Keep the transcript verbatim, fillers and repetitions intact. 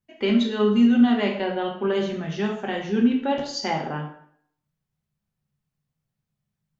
temps gaudí d'una beca del Col·legi Major Fra Juníper Serra.